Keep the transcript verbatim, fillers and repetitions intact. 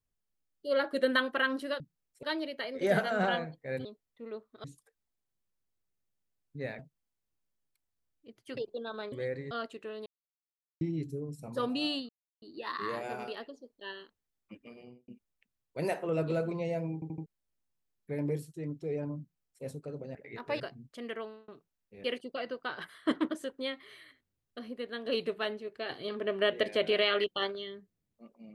Itu lagu tentang perang juga kan, nyeritain kejahatan ya, perang keren. Dulu. Ya. Itu juga itu namanya. Very... Oh, judulnya. Itu sama. Zombie. Ya, ya. Zombie aku suka. Banyak kalau lagu-lagunya yang Cranberries itu yang, itu yang saya suka tuh banyak kayak gitu. Apa ya, Kak? Cenderung ya. Kira juga itu, Kak. Maksudnya oh, itu tentang kehidupan juga yang benar-benar ya. Terjadi realitanya.